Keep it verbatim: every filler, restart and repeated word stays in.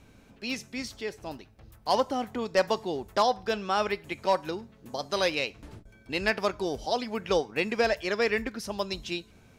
Piece piece చేస్తోంది. Avatar two దెబ్బకు top gun maverick రికార్డులు బద్దలయ్యాయి. నిన్నటి వరకు హాలీవుడ్లో రెండు వేల ఇరవై రెండుకు సంబంధించి